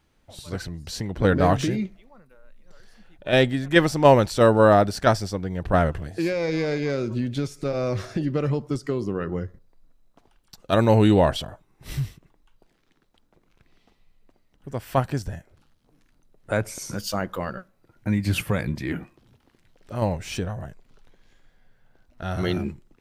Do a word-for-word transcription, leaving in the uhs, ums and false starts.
This is like some single player dog shit. Hey, give us a moment, sir. We're uh, discussing something in private, please. Yeah, yeah, yeah. You just, uh, you better hope this goes the right way. I don't know who you are, sir. What the fuck is that? That's that's Cy Garner, and he just threatened you. Oh shit! All right. Um, I mean,